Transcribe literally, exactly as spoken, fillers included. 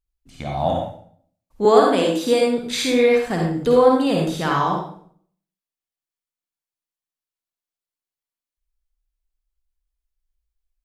条，我每天吃很多面条。